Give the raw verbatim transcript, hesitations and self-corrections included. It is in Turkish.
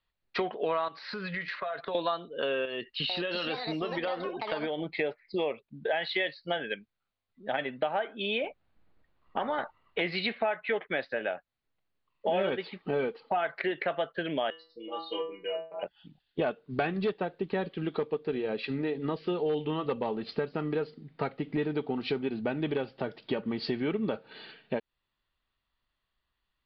çok orantısız güç farkı olan e, kişiler evet, arasında arasında biraz tabii onun kıyası zor. Ben şey açısından dedim. Hani daha iyi ama ezici fark yok mesela. Oradaki evet, evet. farkı kapatır mı açısından sordum biraz aslında. Ya bence taktik her türlü kapatır ya. Şimdi nasıl olduğuna da bağlı. İstersen biraz taktikleri de konuşabiliriz. Ben de biraz taktik yapmayı seviyorum da. Yani